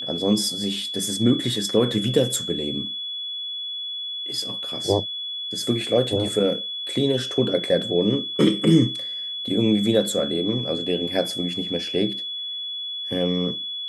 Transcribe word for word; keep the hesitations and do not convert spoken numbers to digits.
Ansonsten sich, dass es möglich ist, Leute wiederzubeleben, ist auch Ja, krass. Das sind wirklich Leute, die ja, für klinisch tot erklärt wurden, die irgendwie wiederzuerleben, also deren Herz wirklich nicht mehr schlägt. Ähm,